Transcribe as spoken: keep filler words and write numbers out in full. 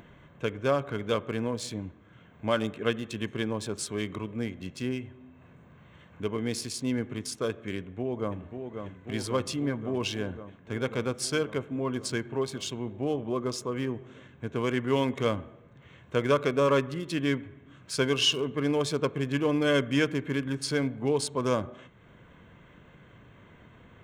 Тогда, когда приносим, маленькие родители приносят своих грудных детей, дабы вместе с ними предстать перед Богом, Богом призвать имя Божье, тогда, когда церковь молится и просит, чтобы Бог благословил этого ребенка, тогда, когда родители соверш... приносят определенные обеты перед лицем Господа,